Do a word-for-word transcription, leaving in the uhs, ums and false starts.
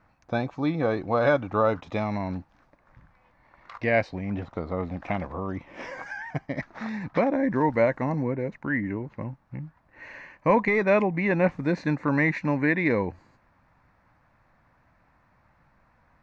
thankfully. I, well, I had to drive to town on gasoline just because I was in kind of a hurry. But I drove back on wood as per usual, so... Yeah. Okay, that'll be enough of this informational video.